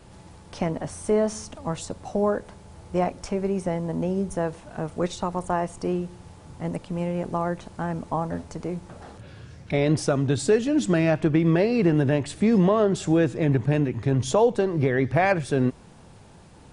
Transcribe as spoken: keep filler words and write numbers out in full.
can assist or support the activities and the needs of, of Wichita Falls I S D and the community at large, I'm honored to do. And some decisions may have to be made in the next few months with independent consultant Gary Patterson.